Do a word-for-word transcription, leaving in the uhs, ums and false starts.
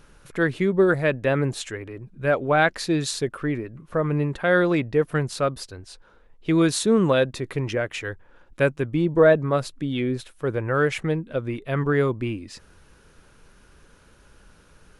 After Huber had demonstrated that wax is secreted from an entirely different substance, he was soon led to conjecture that the bee bread must be used for the nourishment of the embryo bees.